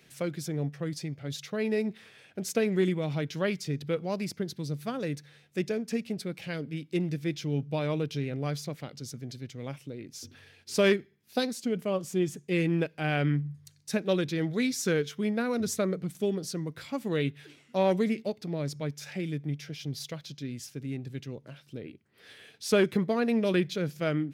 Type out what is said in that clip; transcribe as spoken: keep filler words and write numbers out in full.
focusing on protein post-training, and staying really well hydrated. But while these principles are valid, they don't take into account the individual biology and lifestyle factors of individual athletes. So thanks to advances in um, technology and research, we now understand that performance and recovery are really optimized by tailored nutrition strategies for the individual athlete. So combining knowledge of um,